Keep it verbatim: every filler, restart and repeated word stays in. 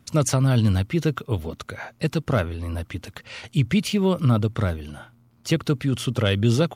Национальный напиток — водка. Это правильный напиток. И пить его надо правильно. Те, кто пьют с утра и без закуски,